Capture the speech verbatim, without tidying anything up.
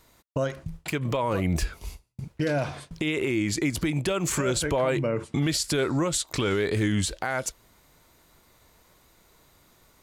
like combined. Yeah, it is. It's been done for Perfect us by combo. Mister Russ Cluett, who's at